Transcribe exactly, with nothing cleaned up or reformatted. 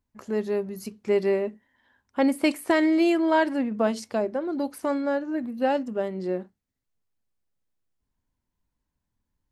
şarkıları, müzikleri. Hani seksenli yıllarda bir başkaydı ama doksanlarda da güzeldi bence.